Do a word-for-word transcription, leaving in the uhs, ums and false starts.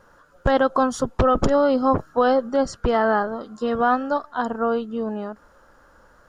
Pero con su propio hijo fue despiadado, llevando a Roy junior